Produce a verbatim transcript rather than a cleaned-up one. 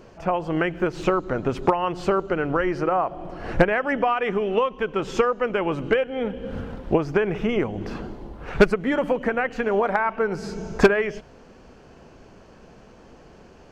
tells him, make this serpent, this bronze serpent, and raise it up. And everybody who looked at the serpent that was bitten was then healed. It's a beautiful connection in what happens today's